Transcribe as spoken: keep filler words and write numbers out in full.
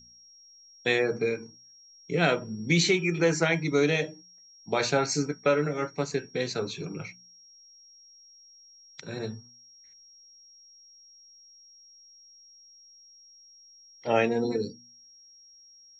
Evet, evet. Ya bir şekilde sanki böyle başarısızlıklarını örtbas etmeye çalışıyorlar. Evet, aynen öyle.